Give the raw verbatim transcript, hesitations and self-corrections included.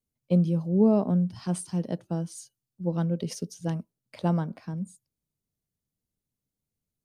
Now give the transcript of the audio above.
in die Ruhe und hast halt etwas, woran du dich sozusagen klammern kannst.